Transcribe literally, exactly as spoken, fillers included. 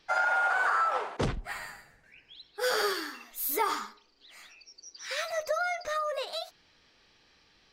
So. Hallo Dohlen, Pauli.